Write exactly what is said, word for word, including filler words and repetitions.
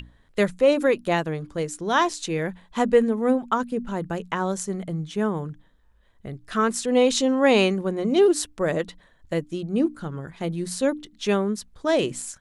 Their favorite gathering place last year had been the room occupied by Allison and Joan, and consternation reigned when the news spread that the newcomer had usurped Joan's place.